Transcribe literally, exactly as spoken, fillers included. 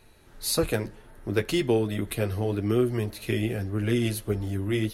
Second, with a keyboard you can hold the movement key and release when you reach